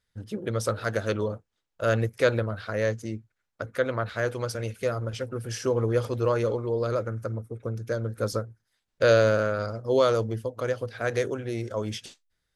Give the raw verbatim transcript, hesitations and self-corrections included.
تجيب لي مثلا حاجة حلوة، آه نتكلم عن حياتي، أتكلم عن حياته، مثلا يحكي لي عن مشاكله في الشغل وياخد رأيي، أقول له والله لا ده أنت المفروض كنت تعمل كذا. آه هو لو بيفكر ياخد حاجة يقول لي أو يشتري